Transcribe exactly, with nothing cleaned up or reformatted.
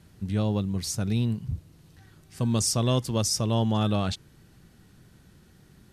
الأنبياء والمرسلين ثم الصلاة والسلام على